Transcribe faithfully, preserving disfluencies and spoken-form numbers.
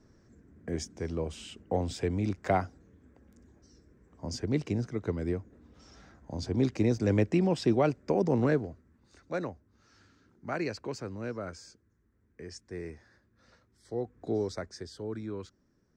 este, los once mil K. once mil quinientos creo que me dio. once mil quinientos. Le metimos igual todo nuevo. Bueno, varias cosas nuevas. Este, focos, accesorios.